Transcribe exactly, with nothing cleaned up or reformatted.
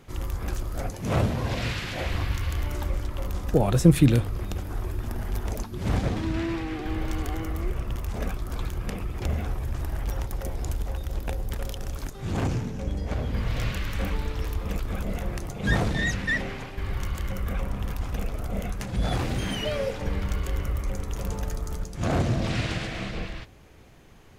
Boah, das sind viele.